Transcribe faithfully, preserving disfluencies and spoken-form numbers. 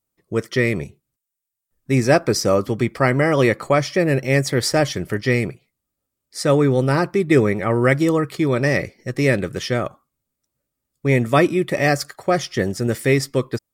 with Jamie. These episodes will be primarily a question and answer session for Jamie, so we will not be doing a regular Q and A at the end of the show. We invite you to ask questions in the Facebook discussion.